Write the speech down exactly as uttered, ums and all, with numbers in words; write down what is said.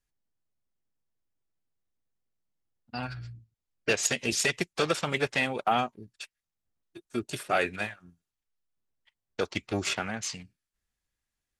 Ah, é se- e sempre toda família tem o, a, o, o que faz, né? É o que puxa, né? Assim.